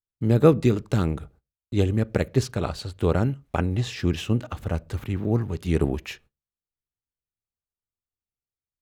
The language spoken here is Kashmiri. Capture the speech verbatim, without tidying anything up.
مےٚ گوٚو دل تنگ ییٚلہ مےٚ پریکٹس کلاسس دوران پننس شُرۍ سنٛد افراتفری وول وتیرٕ وُچھ۔